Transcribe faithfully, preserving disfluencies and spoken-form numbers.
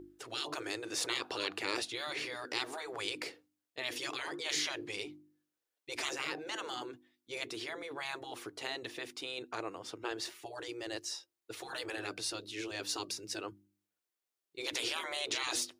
Welcome into the Snap Podcast. You're here every week, and if you aren't, you should be, because at minimum, you get to hear me ramble for ten to fifteen, I don't know, sometimes forty minutes. The forty-minute episodes usually have substance in them. You get to hear me just